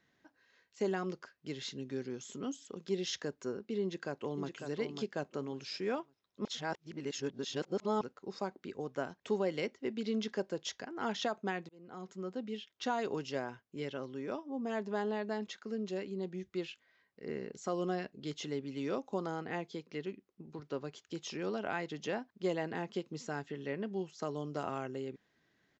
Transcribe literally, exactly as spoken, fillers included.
Selamlık girişini görüyorsunuz. O giriş katı birinci kat olmak birinci üzere kat iki kattan oluşuyor. Ufak bir oda, tuvalet ve birinci kata çıkan ahşap merdivenin altında da bir çay ocağı yer alıyor. Bu merdivenlerden çıkılınca yine büyük bir e, salona geçilebiliyor. Konağın erkekleri burada vakit geçiriyorlar. Ayrıca gelen erkek misafirlerini bu salonda ağırlayabiliyor.